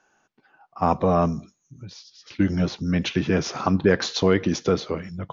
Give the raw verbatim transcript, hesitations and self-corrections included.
Aber das Lügen als menschliches Handwerkszeug ist also in der